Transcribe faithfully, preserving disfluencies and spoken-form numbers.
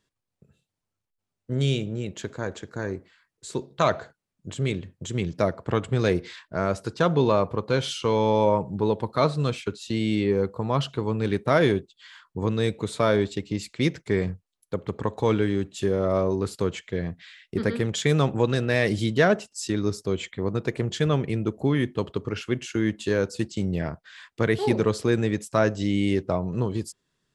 Ні, ні, чекай, чекай. Слу- Так, Джміль, Джміль, так, про Джмілей. Е, Стаття була про те, що було показано, що ці комашки, вони літають, вони кусають якісь квітки, тобто проколюють е, листочки, і Мгм. таким чином вони не їдять ці листочки, вони таким чином індукують, тобто пришвидшують е, цвітіння, перехід Ну, рослини від стадії там, ну, від